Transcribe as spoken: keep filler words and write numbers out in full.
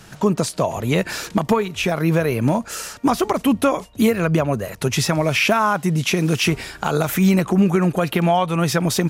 racconta storie, ma poi ci arriveremo. Ma soprattutto ieri l'abbiamo detto, ci siamo lasciati dicendoci alla fine comunque in un qualche modo noi siamo sempre